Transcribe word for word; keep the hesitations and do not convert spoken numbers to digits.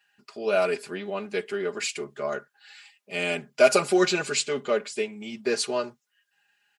pull out a three one victory over Stuttgart. And that's unfortunate for Stuttgart because they need this one.